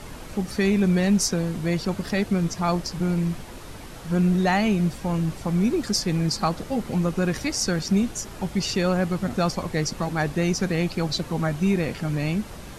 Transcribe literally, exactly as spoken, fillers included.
voor vele mensen, weet je, op een gegeven moment houdt hun, hun lijn van familiegeschiedenis houdt op. Omdat de registers niet officieel hebben verteld van oké, okay, ze komen uit deze regio of ze komen uit die regio. Nee,